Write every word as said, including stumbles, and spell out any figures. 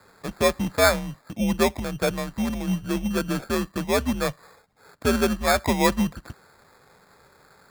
Ostatni film u dokumentarnom filmu iz dve hiljade šeste godine, Perverzna Kovotić.